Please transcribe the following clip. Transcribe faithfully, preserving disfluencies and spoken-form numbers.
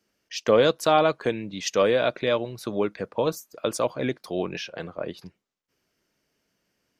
Steuerzahler können die Steuererklärung sowohl per Post als auch elektronisch einreichen.